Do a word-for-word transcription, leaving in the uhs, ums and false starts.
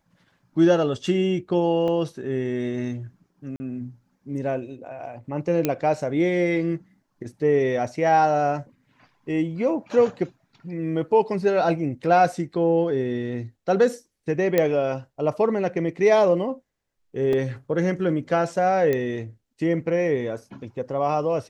cuidar a los chicos, eh, mm, mira, la- mantener la casa bien, que esté aseada. Eh, yo creo que me puedo considerar alguien clásico, eh, tal vez se debe a la, a la forma en la que me he criado, ¿no? Eh, por ejemplo, en mi casa, eh, siempre eh, has- el que ha trabajado ha